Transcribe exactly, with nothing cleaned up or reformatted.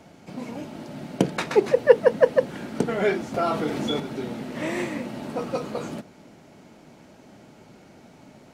Stop it and send it to me.